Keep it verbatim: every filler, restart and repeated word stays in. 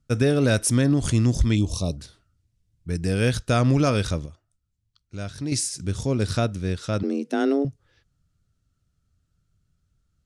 לסדר לעצמנו חינוך מיוחד, בדרך תעמולה רחבה. להכניס בכל אחד ואחד מאיתנו